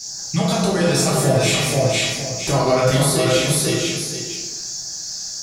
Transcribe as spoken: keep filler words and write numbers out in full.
Nunca tomei dessa fonte. Então agora tem o seixo.